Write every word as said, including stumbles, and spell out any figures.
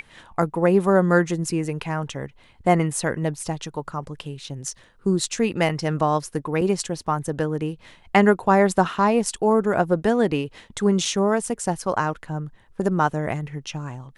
or graver emergency is encountered than in certain obstetrical complications, whose treatment involves the greatest responsibility and requires the highest order of ability to ensure a successful outcome for the mother and her child.